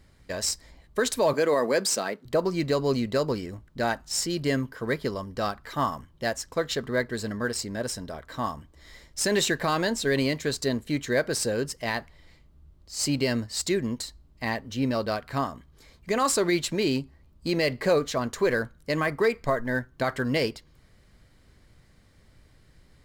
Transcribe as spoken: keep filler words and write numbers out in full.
Yes. First of all, go to our website, w w w dot c d i m curriculum dot com. That's Clerkship Directors in Emergency Medicine dot com. Send us your comments or any interest in future episodes at c d i m student at gmail dot com. You can also reach me, eMedCoach, on Twitter, and my great partner, Doctor Nate,